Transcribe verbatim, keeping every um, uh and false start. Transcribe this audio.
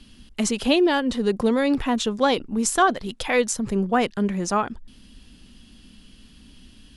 As he came out into the glimmering patch of light, we saw that he carried something white under his arm.